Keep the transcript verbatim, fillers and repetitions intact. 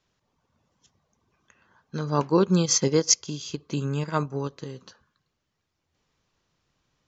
новогодние советские хиты не работает